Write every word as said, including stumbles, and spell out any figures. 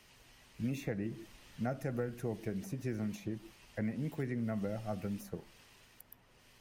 Initially not able to obtain citizenship, an increasing number have done so.